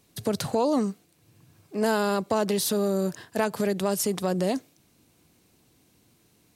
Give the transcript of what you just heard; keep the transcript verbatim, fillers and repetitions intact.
спортхоллом на, по адресу Ракворы двадцать два Д.